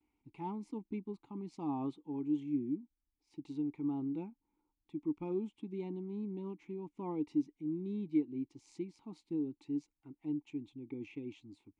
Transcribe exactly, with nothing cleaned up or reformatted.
The Council of People's Commissars orders you, Citizen Commander, to propose to the enemy military authorities immediately to cease hostilities and enter into negotiations for